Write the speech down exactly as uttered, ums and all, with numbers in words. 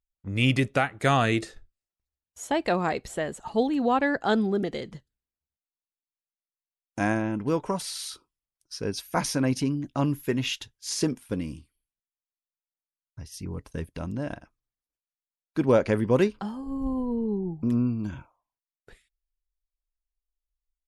Needed that guide. Psychohype says Holy Water Unlimited. And Will Cross says Fascinating Unfinished Symphony. I see what they've done there. Good work, everybody. Oh. No.